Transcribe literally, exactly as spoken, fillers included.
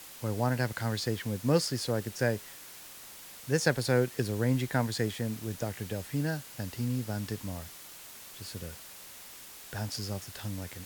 who I wanted to have a conversation with, mostly so I could say, this episode is a rangy conversation with Doctor Delphina Fantini van Ditmar. Just sort of bounces off the tongue like an